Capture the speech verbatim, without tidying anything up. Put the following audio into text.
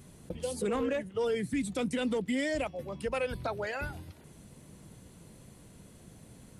¿Su nombre? Los, los edificios están tirando piedras, por cualquier parte de esta weá.